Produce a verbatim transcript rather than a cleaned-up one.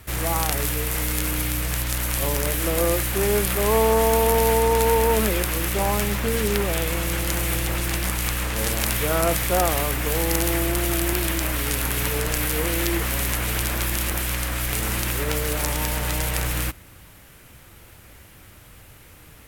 rising. Oh, it looks as though it was going to rain. Oh, I'm just a going way on.